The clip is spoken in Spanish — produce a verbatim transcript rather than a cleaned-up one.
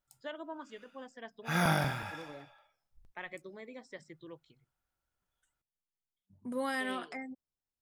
¿Sabes lo que vamos a hacer? Yo te puedo hacer hasta un ejemplo para que tú lo veas, para que tú me digas si así tú lo quieres. Bueno, Eh,